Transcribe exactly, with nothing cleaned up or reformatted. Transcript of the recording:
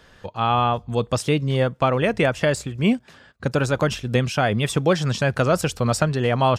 А вот последние пару лет я общаюсь с людьми, которые закончили ДМШ, и мне все больше начинает казаться, что на самом деле я мало